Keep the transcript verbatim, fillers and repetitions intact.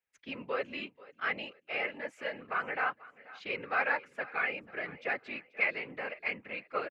scheme बदली आनी एर्नसन वांगडा शेनवाराक सकाळीं ब्रंचाची कॅलेंडर एंट्री कर